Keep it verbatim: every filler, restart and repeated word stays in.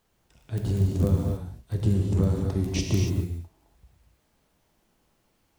один, два, один, два, три, четыре.